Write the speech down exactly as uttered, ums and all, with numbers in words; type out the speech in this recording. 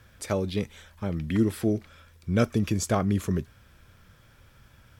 intelligent. I'm beautiful. Nothing can stop me from it.